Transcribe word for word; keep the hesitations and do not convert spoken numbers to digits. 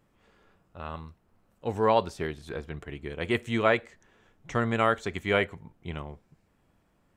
Um, overall, the series has been pretty good. Like if you like tournament arcs, like if you like, you know,